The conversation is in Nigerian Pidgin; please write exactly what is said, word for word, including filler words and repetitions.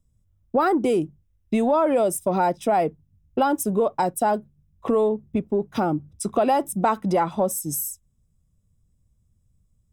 one day the warriors for her tribe plan to go attack Crow people camp to collect back their horses.